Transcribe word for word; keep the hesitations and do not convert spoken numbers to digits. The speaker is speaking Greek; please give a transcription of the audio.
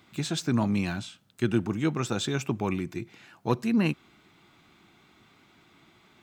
της Αστυνομίας και του Υπουργείου Προστασίας του Πολίτη ότι είναι